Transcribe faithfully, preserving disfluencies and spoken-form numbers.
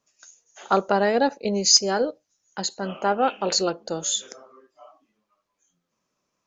El paràgraf inicial espantava els lectors.